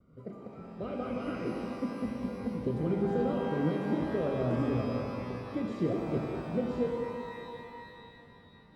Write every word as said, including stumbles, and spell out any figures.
Bye, bye, bye. Get twenty percent off the next gift card on here. Good shit. Good shit.